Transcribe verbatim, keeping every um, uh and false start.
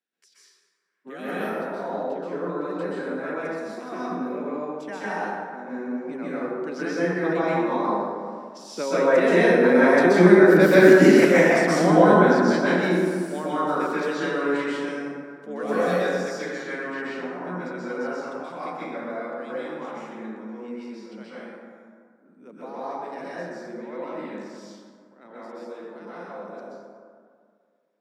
Yeah, call your religion, and I like to come and we'll chat and, you know, present your Bible. So, so I did, and I had two hundred fifty ex-Mormons, many former fifth generation, fourth, fifth, sixth generation Mormons, as I'm talking about brainwashing in the movies and trying the bob heads in the audience. I was like, wow, that's